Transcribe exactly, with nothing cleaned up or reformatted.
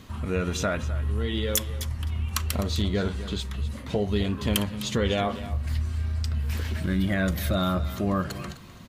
The other side. The radio. Obviously, you got to just pull the antenna straight out. And then you have uh, four